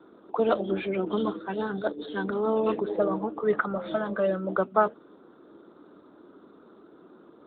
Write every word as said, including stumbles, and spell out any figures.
gukora ubujura bw'amafaranga, usanga baba bagusaba nko kubika amafaranga yawe mu gapapuro